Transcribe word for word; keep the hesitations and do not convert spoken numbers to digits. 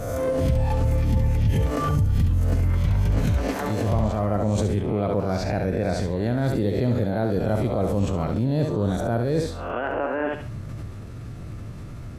Vamos ahora cómo se circula por las carreteras segovianas. Dirección General de Tráfico, Alfonso Martínez. Buenas tardes.